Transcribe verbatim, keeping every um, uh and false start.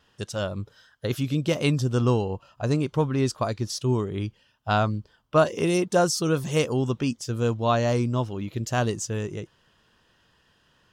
the term. If you can get into the lore, I think it probably is quite a good story. Um, but it, it does sort of hit all the beats of a Y A novel. You can tell it's a...